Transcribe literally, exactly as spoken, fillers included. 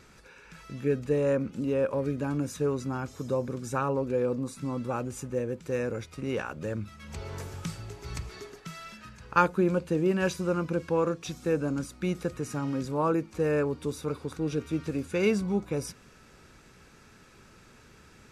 gde je ovih dana sve u znaku dobrog zaloga, odnosno dvadeset devete roštiljade. Ako imate vi nešto da nam preporučite, da nas pitate, samo izvolite. U tu svrhu služe Twitter i Facebook.